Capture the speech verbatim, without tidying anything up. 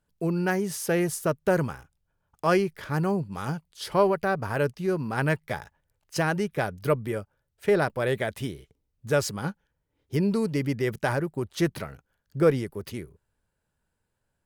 उन्नाइस सय सत्तरमा, ऐ खानौममा छवटा भारतीय मानकका चाँदीका द्रव्य फेला परेका थिए जसमा हिन्दू देवीदेवताहरूको चित्रण गरिएको थियो।